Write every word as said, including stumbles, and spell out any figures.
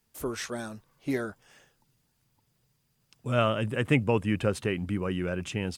first round here. Well, I, I think both Utah State and B Y U had a chance